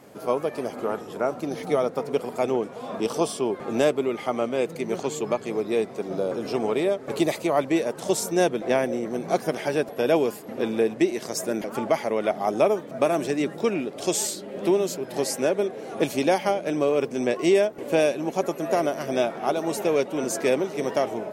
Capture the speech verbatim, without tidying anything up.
الفوضى كي نحكيو على الإجرام، كي نحكيو على تطبيق القانون يخص نابل والحمامات كما يخص باقي ولايات الجمهورية. كي نحكيو على البيئة تخص نابل، يعني من أكثر الحاجات التلوث البيئي خاصة في البحر ولا على الأرض. برامج هذه كل تخص تونس وتخص نابل، الفلاحة، الموارد المائية. فالمخطط متاعنا احنا على مستوى تونس كامل كما تعرفوا.